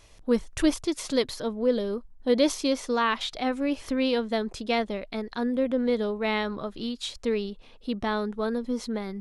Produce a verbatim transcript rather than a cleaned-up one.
With twisted slips of willow, Odysseus lashed every three of them together, and under the middle ram of each three he bound one of his men.